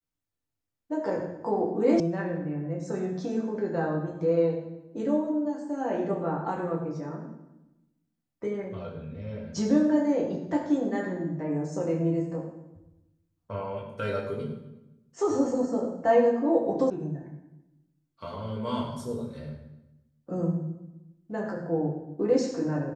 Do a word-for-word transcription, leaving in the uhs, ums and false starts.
なんかこう嬉しになるんだよね。そういうキーホルダーを見て、いろんなさ、色があるわけじゃん。で、あるね。自分がね、行った気になるんだよ、それ見ると。ああ、大学に。そうそうそうそう、大学を訪れになる。ああ、まあ、そうだね。うん。なんかこう、嬉しくなる。